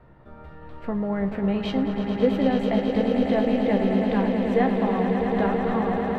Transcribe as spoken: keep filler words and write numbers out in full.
For more information, visit us at w w w dot zephalm dot com.